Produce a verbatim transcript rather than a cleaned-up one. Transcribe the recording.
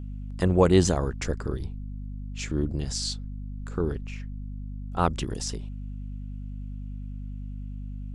And what is our trickery? Shrewdness, courage, obduracy.